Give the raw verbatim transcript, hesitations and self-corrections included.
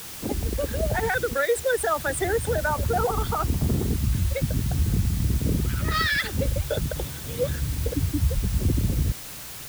I had to brace myself. I seriously about fell off.